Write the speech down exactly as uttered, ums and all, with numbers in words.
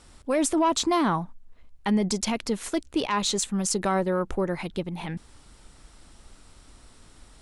"Where's the watch now?" And the detective flicked the ashes from a cigar the reporter had given him.